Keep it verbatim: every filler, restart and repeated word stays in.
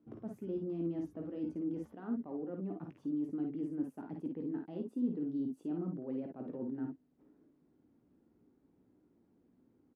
Последнее место в рейтинге стран по уровню оптимизма бизнеса. А теперь на эти и другие темы более подробно.